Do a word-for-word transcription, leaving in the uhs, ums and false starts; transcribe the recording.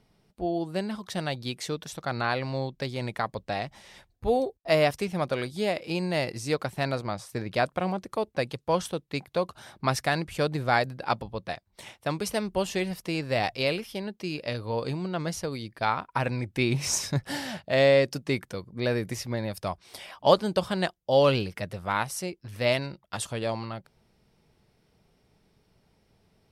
που δεν έχω ξαναγγίξει ούτε στο κανάλι μου ούτε γενικά ποτέ, που ε, αυτή η θεματολογία είναι ζει ο καθένας μας στη δικιά του πραγματικότητα και πώς το TikTok μας κάνει πιο divided από ποτέ. Θα μου πείτε με πώς σου ήρθε αυτή η ιδέα. Η αλήθεια είναι ότι εγώ ήμουνα μέσα εισαγωγικά αρνητής ε, του TikTok. Δηλαδή, τι σημαίνει αυτό? Όταν το είχαν όλοι κατεβάσει, δεν ασχολιόμουν